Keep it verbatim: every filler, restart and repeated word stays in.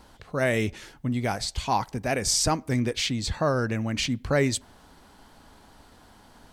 pray when you guys talk, that that is something that she's heard. And when she prays